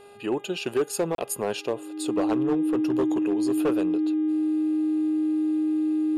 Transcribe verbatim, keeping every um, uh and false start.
biotisch wirksamer Arzneistoff zur Behandlung von Tuberkulose verwendet.